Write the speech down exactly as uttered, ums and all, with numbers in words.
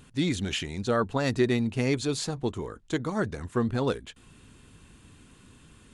These machines are planted in caves of sepulture to guard them from pillage.